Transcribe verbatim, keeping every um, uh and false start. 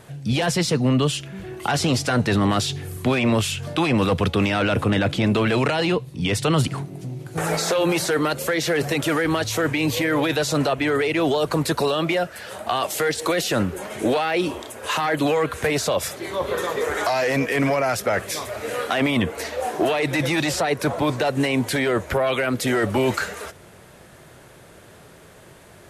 Y hace segundos, hace instantes nomás, pudimos, tuvimos la oportunidad de hablar con él aquí en W Radio y esto nos dijo. So, Mister Matt Fraser, thank you very much for being here with us on W Radio. Welcome to Colombia. Uh, first question, why hard work pays off? Uh, in, in what aspect? I mean, why did you decide to put that name to your program, to your book?